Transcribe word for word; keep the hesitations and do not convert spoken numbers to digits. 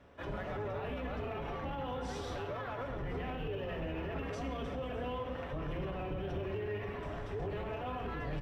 Ahí atrapados, señal de máximo esfuerzo, porque uno para el riesgo de lleve una maratón.